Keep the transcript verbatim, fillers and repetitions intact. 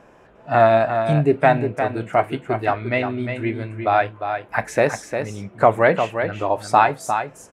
uh, independent of the traffic. They are mainly driven by access, meaning coverage, number of sites,